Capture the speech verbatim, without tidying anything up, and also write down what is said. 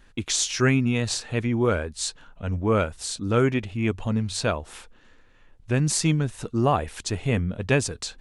extraneous heavy words and worths loaded he upon himself. Then seemeth life to him a desert,